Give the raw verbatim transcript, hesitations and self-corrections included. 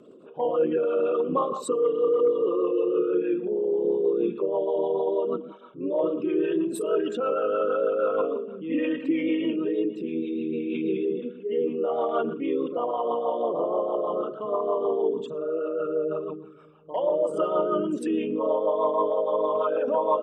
海洋墨水會乾，安倦水長與天連天，仍難表達透徹。我身之愛。